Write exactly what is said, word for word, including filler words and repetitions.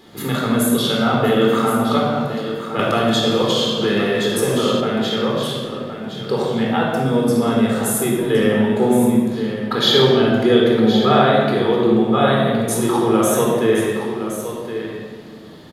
לפני חמש עשרה שנה, בערב חנוכה, ב-אלפיים ושלוש, בדצמבר אלפיים ושלוש, תוך מעט מאוד זמן יחסית למקום קשה ומאתגר כמובאי, כהודו מובאי, הם הצליחו לעשות